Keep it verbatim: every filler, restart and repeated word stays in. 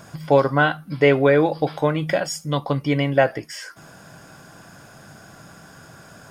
Forma de huevo o cónicas, no contienen látex.